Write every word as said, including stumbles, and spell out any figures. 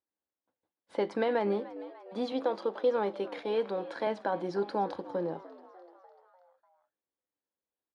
Cette même année, dix-huit entreprises ont été créées, dont treize par des auto-entrepreneurs.